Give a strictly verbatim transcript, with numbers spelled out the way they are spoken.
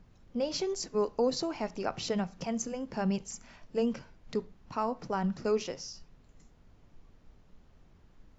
Nations will also have the option of cancelling permits linked to power plant closures.